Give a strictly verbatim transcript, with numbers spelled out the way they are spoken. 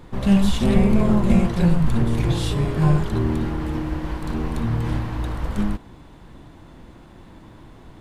但是有你的那个谁啊，